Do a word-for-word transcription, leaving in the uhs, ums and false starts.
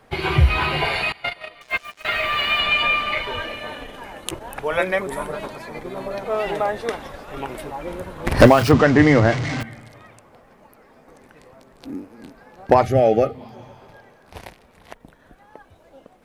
Himanshu continue है। पांचवा over.